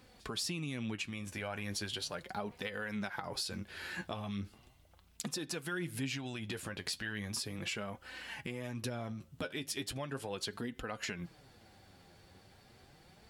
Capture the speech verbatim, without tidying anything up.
proscenium, which means the audience is just like out there in the house. And um, it's it's a very visually different experience seeing the show. And um, but it's it's wonderful. It's a great production.